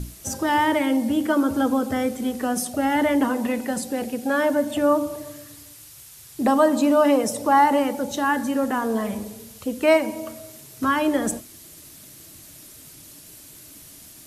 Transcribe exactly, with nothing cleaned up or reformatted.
square and B का मतलब होता है थ्री का स्क्वायर एंड हंड्रेड का स्क्वायर कितना है बच्चों, डबल जीरो है, स्क्वायर है तो चार जीरो डालना है, ठीक है, माइनस